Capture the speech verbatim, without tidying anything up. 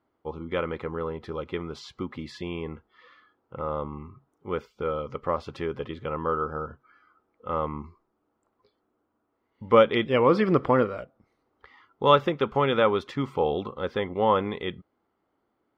well, we've got to make him really into, like, give him this spooky scene um, with the the prostitute that he's going to murder her. Um, but it... Yeah, what was even the point of that? Well, I think the point of that was twofold. I think, one, it